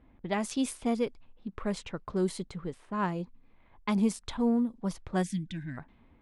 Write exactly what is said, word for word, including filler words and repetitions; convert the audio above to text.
But as he said it, he pressed her closer to his side, and his tone was pleasant to her.